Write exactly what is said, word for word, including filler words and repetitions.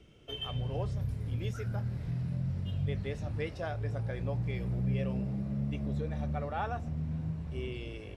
amorosa, ilícita. Desde esa fecha desencadenó que hubieron discusiones acaloradas. Eh,